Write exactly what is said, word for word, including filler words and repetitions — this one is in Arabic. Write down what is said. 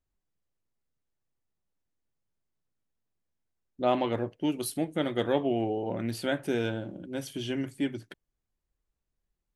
لا ما جربتوش، بس ممكن اجربه. اني سمعت ناس في الجيم كتير